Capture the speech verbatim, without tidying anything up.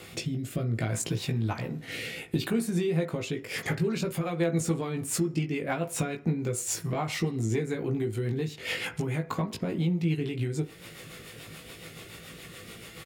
Team von geistlichen Laien. Ich grüße Sie, Herr Koschik. Katholischer Pfarrer werden zu wollen zu D D R-Zeiten, das war schon sehr, sehr ungewöhnlich. Woher kommt bei Ihnen die religiöse